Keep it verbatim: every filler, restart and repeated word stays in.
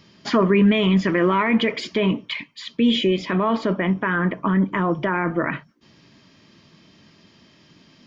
Fossil remains of a large extinct species have also been found on Aldabra.